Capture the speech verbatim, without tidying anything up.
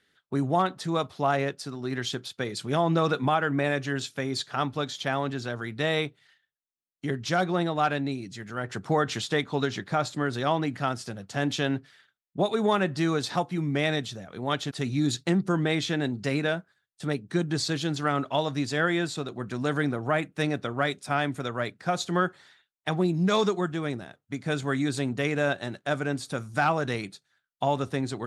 We want to apply it to the leadership space. We all know that modern managers face complex challenges every day. You're juggling a lot of needs. Your direct reports, your stakeholders, your customers, they all need constant attention. What we want to do is help you manage that. We want you to use information and data to make good decisions around all of these areas so that we're delivering the right thing at the right time for the right customer. And we know that we're doing that because we're using data and evidence to validate all the things that we're